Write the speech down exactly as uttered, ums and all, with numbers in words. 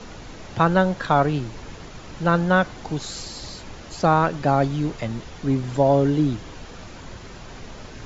Panang Curry, Nanakusa Gayu and Ravioli.